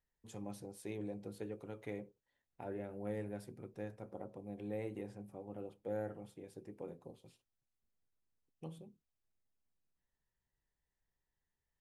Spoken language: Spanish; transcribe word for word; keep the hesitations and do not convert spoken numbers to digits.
mucho más sensible. Entonces yo creo que habrían huelgas y protestas para poner leyes en favor a los perros y ese tipo de cosas. No sé.